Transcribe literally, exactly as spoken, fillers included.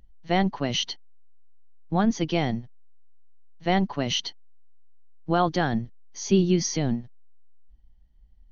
vanquished. Once again. Vanquished. Well done, see you soon.